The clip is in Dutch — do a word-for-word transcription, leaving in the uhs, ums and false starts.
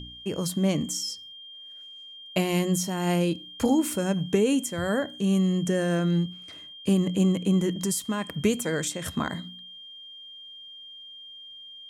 als mens. En zij proeven beter in de, in, in, in de, de smaak bitter, zeg maar.